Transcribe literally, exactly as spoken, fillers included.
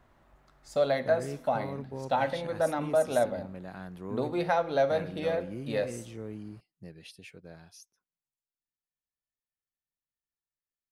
So let us find, starting with the number eleven. Do we have eleven here? Yes. نوشته شده است.